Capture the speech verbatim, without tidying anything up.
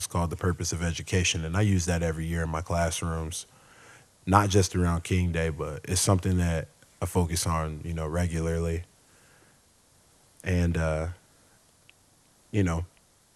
It's called The Purpose of Education, and I use that every year in my classrooms, not just around King Day, but it's something that I focus on, you know, regularly. And, uh, you know,